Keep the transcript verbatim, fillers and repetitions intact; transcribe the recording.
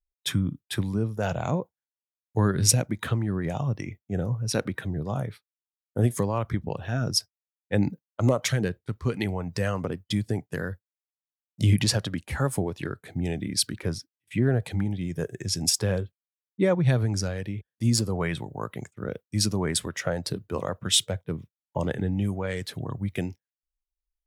to to live that out? Or has that become your reality? You know, has that become your life? I think for a lot of people it has. And I'm not trying to, to put anyone down, but I do think there, you just have to be careful with your communities, because if you're in a community that is instead, yeah, we have anxiety. These are the ways we're working through it. These are the ways we're trying to build our perspective on it in a new way to where we can